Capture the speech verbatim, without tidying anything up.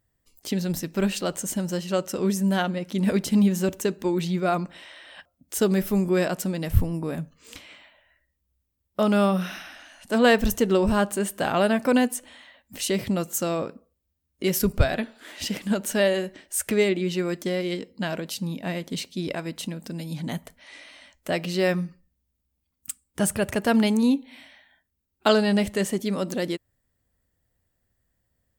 čím jsem si prošla, co jsem zažila, co už znám, jaký naučený vzorce používám, co mi funguje a co mi nefunguje. Ono, tohle je prostě dlouhá cesta, ale nakonec všechno, co je super, všechno, co je skvělý v životě, je náročný a je těžký a většinou to není hned. Takže ta zkratka tam není, ale nenechte se tím odradit.